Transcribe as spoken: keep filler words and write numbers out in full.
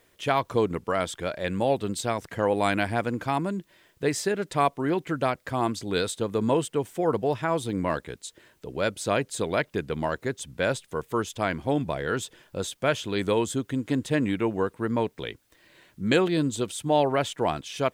Chalco, Nebraska, and Malden, South Carolina have in common? They sit atop Realtor dot com's list of the most affordable housing markets. The website selected the markets best for first-time homebuyers, especially those who can continue to work remotely. Millions of small restaurants shut